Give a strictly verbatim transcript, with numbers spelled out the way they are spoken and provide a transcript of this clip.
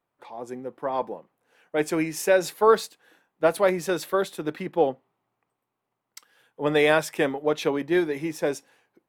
causing the problem, right? So he says first, that's why he says first to the people, when they ask him, what shall we do? That he says,